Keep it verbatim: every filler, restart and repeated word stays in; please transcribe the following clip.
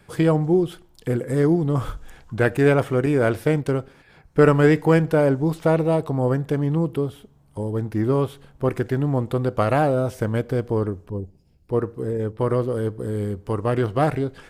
Cogía un bus, el E uno, de aquí de la Florida, al centro, pero me di cuenta, el bus tarda como veinte minutos o veintidós porque tiene un montón de paradas, se mete por, por, por, eh, por, otro- eh, eh, por varios barrios.